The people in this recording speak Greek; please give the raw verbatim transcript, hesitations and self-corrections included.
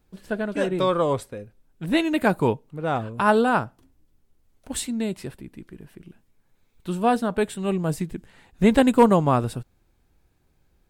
ότι θα κάνω Καϊρή. Το ρόστερ. Δεν είναι κακό. Μπράβο. Αλλά πώς είναι έτσι αυτοί οι τύποι, ρε φίλε. Τους βάζει να παίξουν όλοι μαζί. Δεν ήταν εικόνα ομάδας αυτή.